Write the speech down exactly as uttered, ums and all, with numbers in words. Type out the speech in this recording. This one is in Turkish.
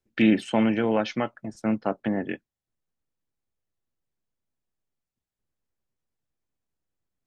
Bir sonuca ulaşmak insanı tatmin ediyor.